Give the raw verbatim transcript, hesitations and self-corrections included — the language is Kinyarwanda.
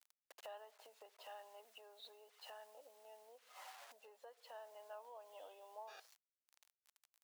cyarakize cyane, byuzuye cyane inyoni nziza cyane nabonye uyu munsi.